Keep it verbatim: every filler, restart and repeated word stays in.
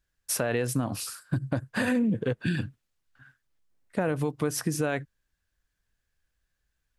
Sérias não. Cara, eu vou pesquisar.